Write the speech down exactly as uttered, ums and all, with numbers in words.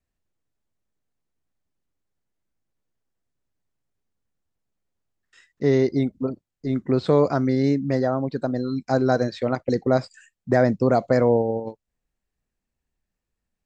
Eh, inclu- incluso a mí me llama mucho también a la atención las películas de aventura, pero